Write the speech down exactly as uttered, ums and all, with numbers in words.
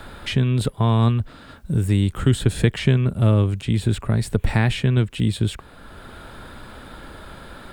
on the crucifixion of Jesus Christ, the passion of Jesus Christ.